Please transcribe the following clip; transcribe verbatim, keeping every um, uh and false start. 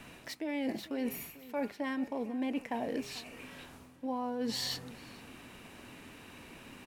experience with, for example, the medicos was